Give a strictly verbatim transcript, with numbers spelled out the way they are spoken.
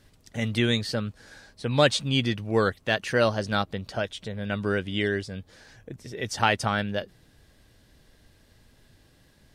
and doing some some much needed work. That trail has not been touched in a number of years, and it's, it's high time that